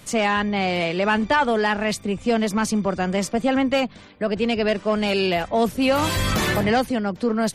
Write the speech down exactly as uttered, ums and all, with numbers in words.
se han eh, levantado las restricciones más importantes, especialmente lo que tiene que ver con el ocio, con el ocio nocturno.